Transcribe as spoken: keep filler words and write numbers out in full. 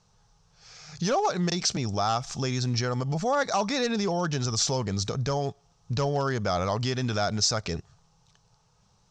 You know what makes me laugh, ladies and gentlemen? Before I, I'll get into the origins of the slogans. Don't, don't, don't worry about it. I'll get into that in a second.